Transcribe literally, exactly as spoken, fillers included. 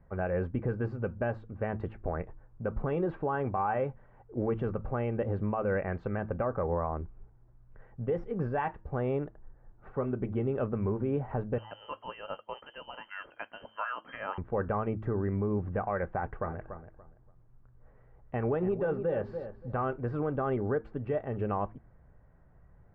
that is, because this is the best vantage point. The plane is flying by, which is the plane that his mother and Samantha Darko were on. This exact plane from the beginning of the movie has been for Donnie to remove the artifact from it. And when he does this, Don, this is when Donnie rips the jet engine off.